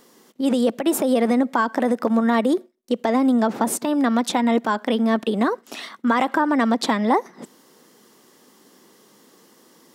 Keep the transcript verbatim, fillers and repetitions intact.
இது எப்படி செய்கிறதுன்னு பார்க்குறதுக்கு முன்னாடி இப்போ தான் நீங்கள் ஃபஸ்ட் டைம் நம்ம சேனல் பார்க்குறீங்க அப்படின்னா மறக்காமல் நம்ம சேனலை